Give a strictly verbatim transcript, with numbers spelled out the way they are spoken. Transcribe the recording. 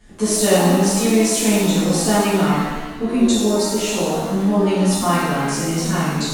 The stern, mysterious stranger was standing up, looking towards the shore and holding a spyglass in his hand.